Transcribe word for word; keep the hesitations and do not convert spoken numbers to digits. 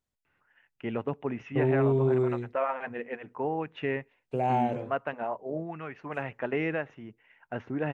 que los dos policías eran los dos hermanos que Uy, estaban en el, en el coche y claro. matan a uno y suben las escaleras y al subir las